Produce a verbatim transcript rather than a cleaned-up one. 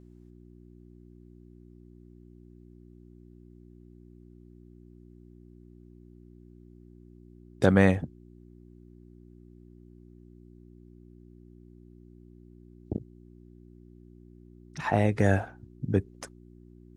تمام. حاجة بت